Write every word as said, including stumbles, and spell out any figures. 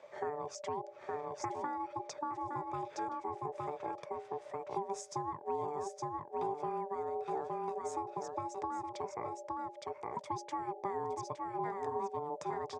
Harley Street. Her father had told her that they had never Frederick. He was still at Rio, and very well in health, and sent his best love to her, which was dry bones, but not the living intelligence